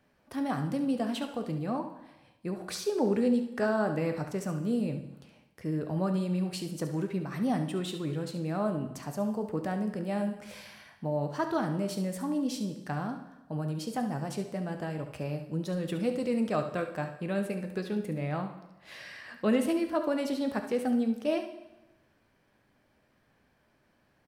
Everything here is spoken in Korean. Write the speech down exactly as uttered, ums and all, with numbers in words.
하면 안 됩니다 하셨거든요. 이거 혹시 모르니까 네 박재성님 그 어머님이 혹시 진짜 무릎이 많이 안 좋으시고 이러시면 자전거보다는 그냥 뭐 화도 안 내시는 성인이시니까 어머님 시장 나가실 때마다 이렇게 운전을 좀 해드리는 게 어떨까 이런 생각도 좀 드네요. 오늘 생일파 보내주신 박재성님께